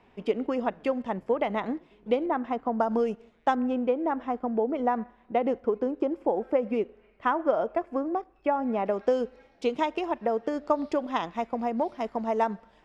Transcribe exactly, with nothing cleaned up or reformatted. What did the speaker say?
chỉnh quy hoạch chung thành phố Đà Nẵng đến năm hai không ba mươi, tầm nhìn đến năm hai không bốn lăm đã được Thủ tướng Chính phủ phê duyệt, tháo gỡ các vướng mắc cho nhà đầu tư, triển khai kế hoạch đầu tư công trung hạn hai không hai mốt đến hai không hai lăm.